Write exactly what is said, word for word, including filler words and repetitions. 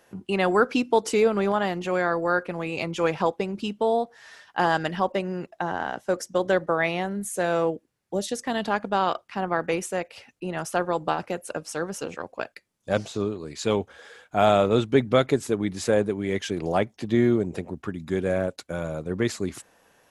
you know, we're people too, and we want to enjoy our work, and we enjoy helping people um, and helping uh, folks build their brands. So let's just kind of talk about kind of our basic, you know, several buckets of services real quick. Absolutely. So uh, those big buckets that we decided that we actually like to do and think we're pretty good at, uh, they're basically